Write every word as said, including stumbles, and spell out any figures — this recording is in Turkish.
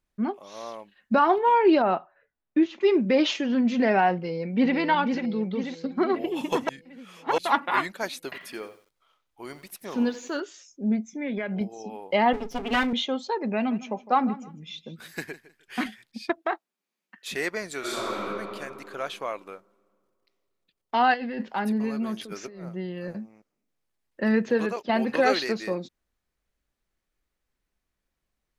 Aa, Ben var ya üç bin beş yüzüncü leveldeyim. Biri beni artık durdursun. oha. Oğlum, oyun kaçta bitiyor? Oyun bitmiyor mu? Sınırsız bitmiyor ya bit Oo. eğer bitebilen bir şey olsaydı ben onu çoktan bitirmiştim. Şeye benziyorsun değil mi? Candy Crush vardı. Aa evet Bir tık ona annelerin o çok benziyor değil mi? sevdiği. Hmm. Evet Onda da evet kendi onda da Crush da öyleydi. son.